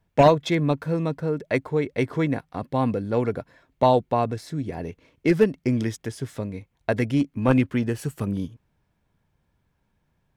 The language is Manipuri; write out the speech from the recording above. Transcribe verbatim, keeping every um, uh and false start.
ꯄꯥꯎ-ꯆꯦ ꯃꯈꯜ ꯃꯈꯜ ꯑꯩꯈꯣꯏ ꯑꯩꯈꯣꯏꯅ ꯑꯄꯥꯝꯕ ꯂꯧꯔꯒ ꯄꯥꯎ ꯄꯥꯕꯁꯨ ꯌꯥꯔꯦ ꯏꯚꯟ ꯏꯪꯂꯤꯁꯇꯁꯨ ꯐꯪꯉꯦ ꯑꯗꯒꯤ ꯃꯅꯤꯄꯨꯔꯤꯗꯁꯨ ꯐꯪꯉꯤ꯫